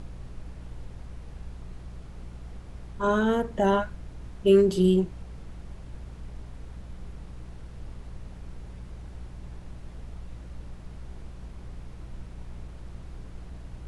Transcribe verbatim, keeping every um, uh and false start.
Ah, tá. Entendi.